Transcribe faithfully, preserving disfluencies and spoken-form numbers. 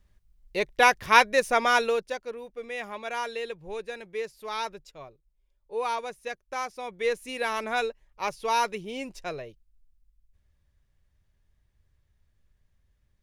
एकटा खाद्य समालोचक रूपमे हमरा लेल भोजन बेस्वाद छल। ओ आवश्यकतासँ बेसी रान्हल आ स्वादहीन छलैक।